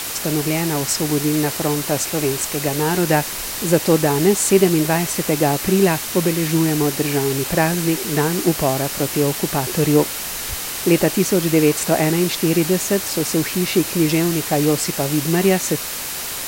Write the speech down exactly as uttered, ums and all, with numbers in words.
Ustanovljena Osvobodilna fronta slovenskega naroda, zato danes, sedemindvajsetega aprila, obeležujemo državni praznik dan upora proti okupatorju. Leta tisoč devetsto enainštirideset so se v hiši književnika Josipa Vidmarja